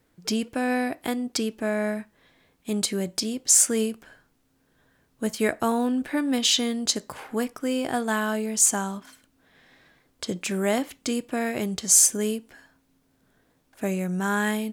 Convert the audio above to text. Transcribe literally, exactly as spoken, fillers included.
deeper and deeper into a deep sleep with your own permission to quickly allow yourself to drift deeper into sleep for your mind